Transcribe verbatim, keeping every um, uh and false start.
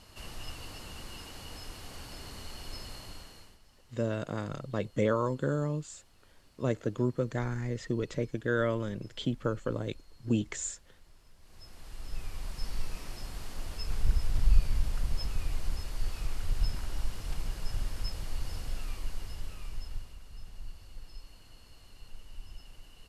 The uh, like barrel girls, like the group of guys who would take a girl and keep her for like weeks.